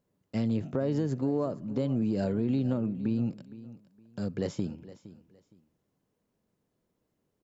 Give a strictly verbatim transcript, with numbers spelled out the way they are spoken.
And if prices go up, then we are really not being a blessing.